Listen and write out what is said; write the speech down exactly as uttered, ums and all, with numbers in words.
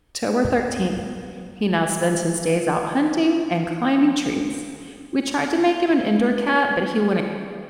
October thirteenth. He now spends his days out hunting and climbing trees. We tried to make him an indoor cat, but he wouldn't